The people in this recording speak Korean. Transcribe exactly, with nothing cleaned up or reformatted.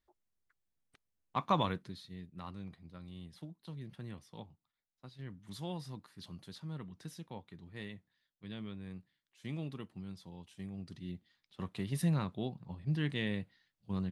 아까 말했듯이 나는 굉장히 소극적인 편이어서 사실 무서워서 그 전투에 참여를 못했을 것 같기도 해. 왜냐면은 주인공들을 보면서 주인공들이 저렇게 희생하고 어, 힘들게 고난을